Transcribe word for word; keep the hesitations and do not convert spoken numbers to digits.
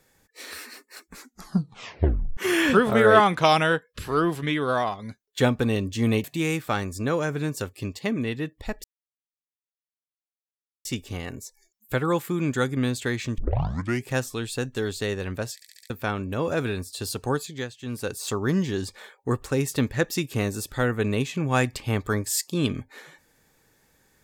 Prove All me right. wrong, Connor. Prove me wrong. Jumping in, June eighth, F D A finds no evidence of contaminated Pepsi cans. Federal Food and Drug Administration Rudy Kessler said Thursday that investigators have found no evidence to support suggestions that syringes were placed in Pepsi cans as part of a nationwide tampering scheme.